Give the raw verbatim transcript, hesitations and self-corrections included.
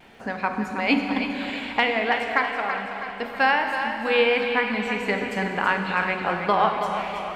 It's never happened to me. Anyway, let's crack on. The first weird pregnancy symptom that I'm having a lot